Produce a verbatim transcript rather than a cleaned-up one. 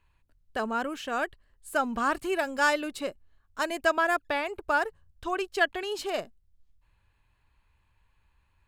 તમારું શર્ટ સંભારથી રંગાયેલું છે અને તમારા પેન્ટ પર થોડી ચટણી છે.